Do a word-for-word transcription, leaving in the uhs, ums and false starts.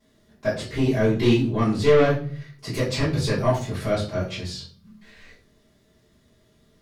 That's P O D one zero to get ten percent off your first purchase.